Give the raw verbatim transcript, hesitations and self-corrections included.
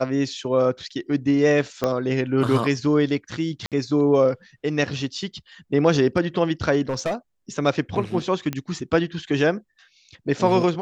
travailler sur euh, tout ce qui est E D F, hein, les, le, le réseau électrique, réseau euh, énergétique. Mais moi, je n'avais pas du tout envie de travailler dans ça. Et ça m'a fait prendre mmh. conscience que du coup, ce n'est pas du tout ce que j'aime. Mais fort mmh. heureusement,